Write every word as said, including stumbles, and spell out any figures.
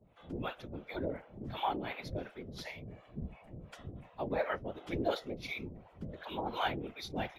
But the computer command line is going to be the same. However, for the Windows machine, the command line will be slightly